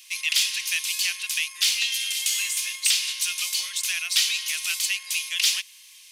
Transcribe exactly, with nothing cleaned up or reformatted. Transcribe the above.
And music that be captivating he who listens to the words that I speak as I take me a drink.